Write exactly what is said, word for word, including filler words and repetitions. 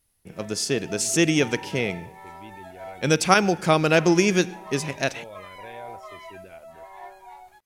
of the city, the city of the king. And the time will come, and I believe it is at